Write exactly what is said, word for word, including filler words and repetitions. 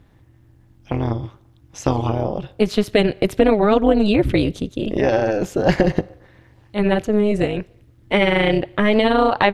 I don't know. So wild. It's just been, it's been a whirlwind year for you, Kiki. Yes. And that's amazing. And I know I've